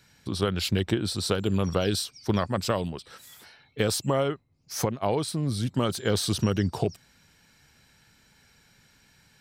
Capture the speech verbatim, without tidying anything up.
So eine Schnecke ist es, seitdem man weiß, wonach man schauen muss. Erstmal von außen sieht man als erstes mal den Kopf.